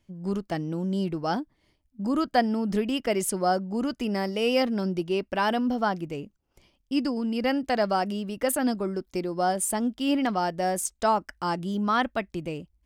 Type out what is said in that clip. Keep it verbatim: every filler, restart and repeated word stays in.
ಗುರುತನ್ನು ನೀಡುವ, ಗುರುತನ್ನು ದೃಢೀಕರಿಸುವ ಗುರುತಿನ ಲೇಯರ್‌ನೊಂದಿಗೆ ಪ್ರಾರಂಭವಾಗಿದೆ, ಇದು ನಿರಂತರವಾಗಿ ವಿಕಸನಗೊಳ್ಳುತ್ತಿರುವ ಸಂಕೀರ್ಣವಾದ ಸ್ಟಾಕ್ ಆಗಿ ಮಾರ್ಪಟ್ಟಿದೆ.